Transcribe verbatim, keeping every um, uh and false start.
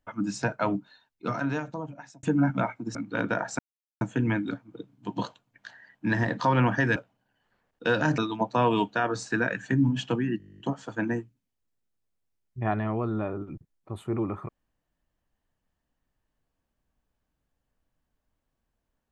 احمد السقا او يعني ده يعتبر احسن فيلم لاحمد احمد السقا، ده, ده احسن فيلم لأحمد- بخت النهائي قولا واحدا. آه، اهدى المطاوي وبتاع، بس لا الفيلم مش طبيعي، تحفه فنيه. يعني هو ال- التصوير والإخراج